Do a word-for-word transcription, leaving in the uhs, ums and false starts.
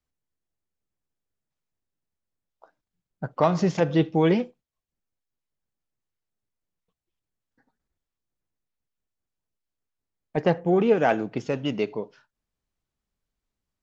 कौन सी सब्जी? पूड़ी? अच्छा, पूड़ी और आलू की सब्जी। देखो,